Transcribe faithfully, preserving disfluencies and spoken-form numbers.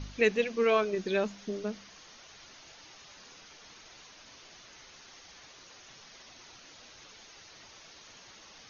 Nedir? Brownie'dir aslında.